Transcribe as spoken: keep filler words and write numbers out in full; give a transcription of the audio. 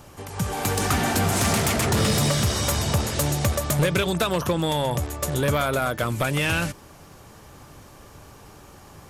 Le preguntamos cómo le va la campaña.